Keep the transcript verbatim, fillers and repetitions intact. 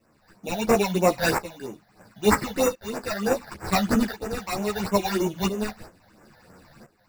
মমতা বন্দ্যোপাধ্যায়ের সঙ্গে বস্তুত এই কারণে শান্তিনিকেতনে বাংলাদেশ ভবনের উদ্বোধনে